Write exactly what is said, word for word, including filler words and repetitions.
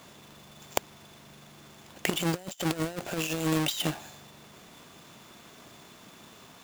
передача давай поженимся.